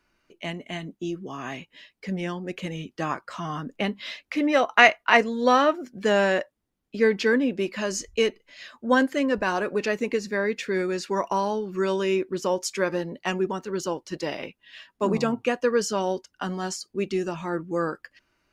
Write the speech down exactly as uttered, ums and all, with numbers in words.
N N E Y, Camille McKinney dot com. And Camille, I, I love the your journey because it, one thing about it, which I think is very true, is we're all really results driven and we want the result today, but mm. we don't get the result unless we do the hard work.